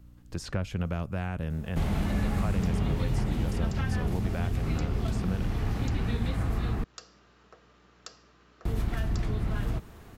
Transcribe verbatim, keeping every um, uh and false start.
discussion about that and, and cutting as it relates to the U S Open. So we'll be back in uh, just a minute.